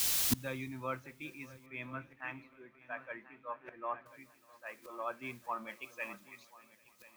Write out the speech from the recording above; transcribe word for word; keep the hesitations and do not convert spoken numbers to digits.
The university is famous thanks to its faculties of philosophy, psychology, informatics, and education.